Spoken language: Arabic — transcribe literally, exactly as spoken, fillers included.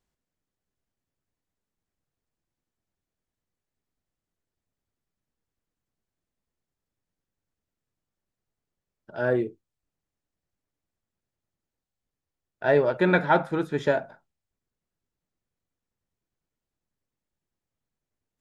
ايوه. ايوه اكنك حاطط فلوس في شقه.